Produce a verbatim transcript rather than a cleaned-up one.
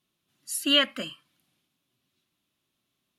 siete